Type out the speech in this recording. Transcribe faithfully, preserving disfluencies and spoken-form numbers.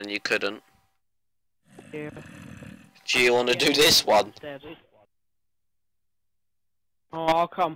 And you couldn't. Yeah. Do you want to do this one? Oh, I'll come.